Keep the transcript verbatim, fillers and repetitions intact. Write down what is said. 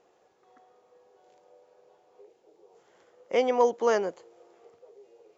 энимал плэнет